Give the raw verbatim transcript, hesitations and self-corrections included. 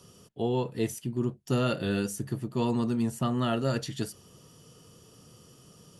O eski grupta e, sıkı fıkı olmadığım insanlar da açıkçası